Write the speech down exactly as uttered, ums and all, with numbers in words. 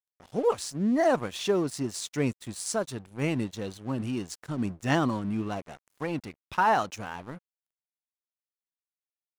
A horse never shows his strength to such advantage as when he is coming down on you like a frantic pile driver.